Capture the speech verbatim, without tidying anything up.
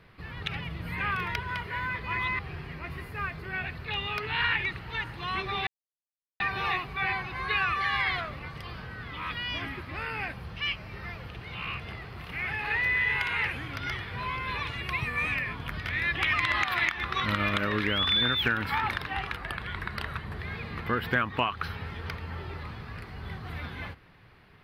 There we go. Interference. First down, Bucks.